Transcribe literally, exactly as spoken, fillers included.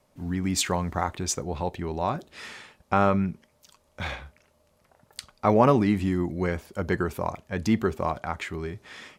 really strong practice that will help you a lot. Um, I want to leave you with a bigger thought, a deeper thought, actually.